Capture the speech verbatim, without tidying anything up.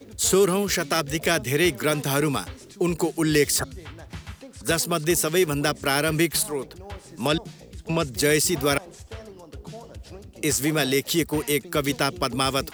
सोह्रौँ शताब्दीका धेरै ग्रन्थहरूमा उनको उल्लेख छ, जसमध्ये सबैभन्दा प्रारम्भिक स्रोत मलिक मुहम्मद जयसीद्वारा इस्वीमा लेखिएको एक कविता पद्मावत